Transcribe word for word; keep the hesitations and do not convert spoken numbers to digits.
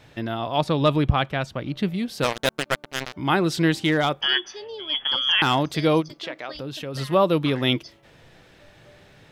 and uh, also lovely podcasts by each of you. So definitely recommend my listeners here out there now to go check out those shows as well. There'll be a link